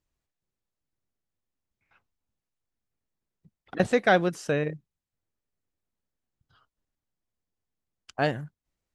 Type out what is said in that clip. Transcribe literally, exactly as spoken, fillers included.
I think I would say I